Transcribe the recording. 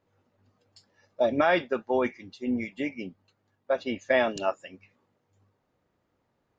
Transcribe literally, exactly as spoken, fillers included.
They made the boy continue digging, but he found nothing.